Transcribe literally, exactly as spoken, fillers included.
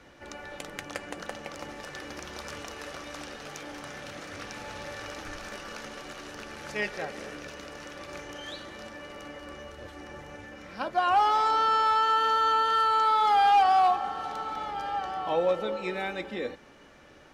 Senta. Ovozim inaniki.